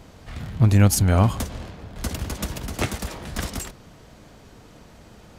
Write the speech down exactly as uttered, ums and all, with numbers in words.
Und die nutzen wir auch.